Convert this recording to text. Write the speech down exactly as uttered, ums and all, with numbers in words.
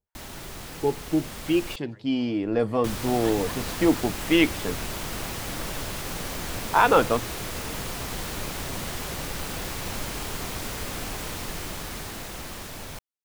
Pulp Pulp Fiction que levantou. Você assistiu Pulp Fiction? Ah, não, então.